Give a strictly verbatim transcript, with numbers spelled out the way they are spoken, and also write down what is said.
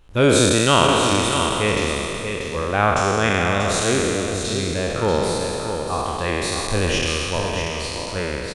Those who did not choose to engage were allowed to remain on their street and continue their course after days of pillaging of what was cleared.